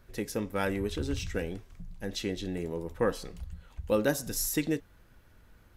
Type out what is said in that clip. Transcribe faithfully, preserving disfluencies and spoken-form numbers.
take some value, which is a string, and change the name of a person. Well, that's the signature.